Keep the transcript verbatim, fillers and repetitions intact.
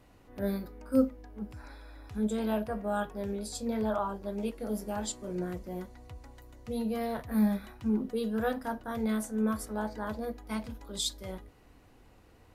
Ko'p joylarga bordim, litseylar oldim, lekin o'zgarish bo'lmadi. Menga Bebron kompaniyasining mahsulotlarini taklif qilishdi.